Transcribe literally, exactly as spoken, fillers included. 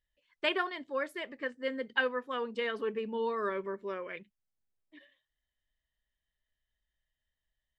They don't enforce it because then the overflowing jails would be more overflowing.